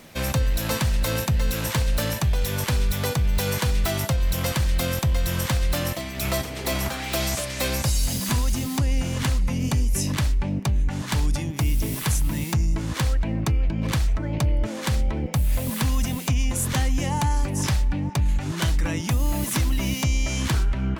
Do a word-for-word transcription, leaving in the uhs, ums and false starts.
земли.